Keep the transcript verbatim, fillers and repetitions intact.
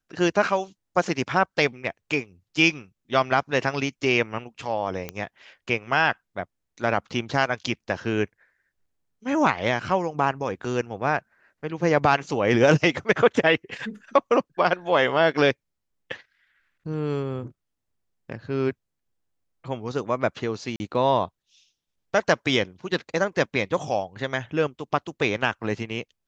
คือถ้าเขาประสิทธิภาพเต็มเนี่ยเก่งจริงยอมรับเลยทั้งลีดเจมส์ทั้งลูกชออะไรอย่างเงี้ยเก่งมากแบบระดับทีมชาติอังกฤษแต่คือไม่ไหวอ่ะเข้าโรงพยาบาลบ่อยเกินผมว่าไม่รู้พยาบาลสวยหรืออะไรก็ไม่เข้าใจเข้าโรงพยาบาลบ่อยมากเลยเออแต่คือผมรู้สึกว่าแบบเชลซีก็ตั้งแต่เปลี่ยนผู้จัดเอ้ยตั้งแต่เปลี่ยนเจ้าของใช่ไหมเริ่มตุปัดตุเป๋หนักเลยทีนี้